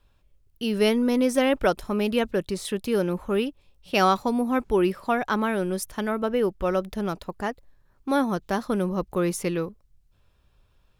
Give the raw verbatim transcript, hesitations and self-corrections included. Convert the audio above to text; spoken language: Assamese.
ইভেণ্ট মেনেজাৰে প্ৰথমে দিয়া প্ৰতিশ্ৰুতি অনুসৰি সেৱাসমূহৰ পৰিসৰ আমাৰ অনুষ্ঠানৰ বাবে উপলব্ধ নথকাত মই হতাশ অনুভৱ কৰিছিলোঁ।